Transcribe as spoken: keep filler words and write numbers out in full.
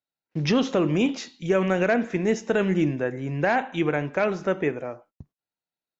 Just al mig hi ha una gran finestra amb llinda, llindar i brancals de pedra.